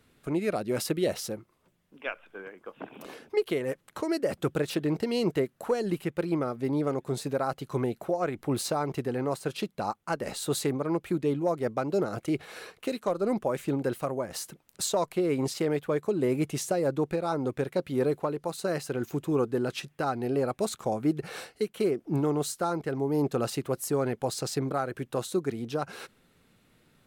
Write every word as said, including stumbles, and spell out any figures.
di Radio S B S. Grazie Federico. Michele, come detto precedentemente, quelli che prima venivano considerati come i cuori pulsanti delle nostre città adesso sembrano più dei luoghi abbandonati che ricordano un po' i film del Far West. So che insieme ai tuoi colleghi ti stai adoperando per capire quale possa essere il futuro della città nell'era post-Covid e che, nonostante al momento la situazione possa sembrare piuttosto grigia,